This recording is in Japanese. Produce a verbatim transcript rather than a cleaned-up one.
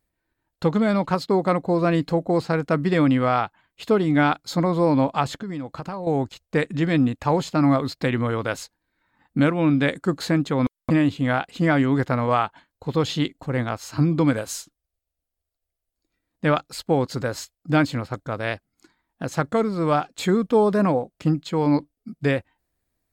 匿名の活動家の口座に投稿されたビデオには、一人がその象の足首の片方を切って地面に倒したのが映っている模様です。メルボルンでクック船長の記念碑が被害を受けたのは今年これがさんどめです。ではスポーツです。男子のサッカーでサッカールズは中東での緊張で